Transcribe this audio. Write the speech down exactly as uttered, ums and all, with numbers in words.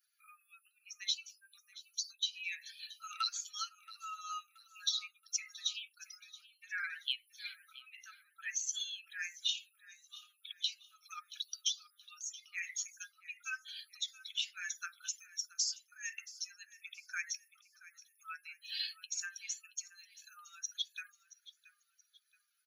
ну, незначительно, но в любом случае ослаб по отношению к тем значениям, которые были ранее. Кроме того, в России играет еще ключевой фактор то, что замедляется экономика, то есть ключевая ставка остается высокая, это делает привлекательными падает, и, соответственно, делает, скажем так,